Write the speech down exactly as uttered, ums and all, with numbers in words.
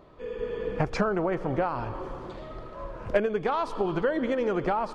have turned away from God. And in the gospel, at the very beginning of the gospel,